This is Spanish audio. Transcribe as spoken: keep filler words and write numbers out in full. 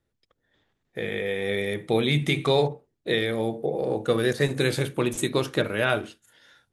eh, político eh, o, o que obedece a intereses políticos que real.